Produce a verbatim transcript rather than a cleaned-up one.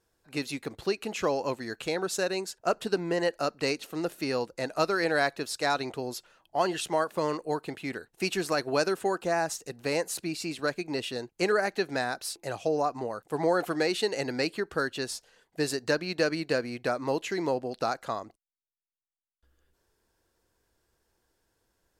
gives you complete control over your camera settings, up-to-the-minute updates from the field, and other interactive scouting tools on your smartphone or computer. Features like weather forecast, advanced species recognition, interactive maps, and a whole lot more. For more information and to make your purchase, visit w w w dot moultrie mobile dot com.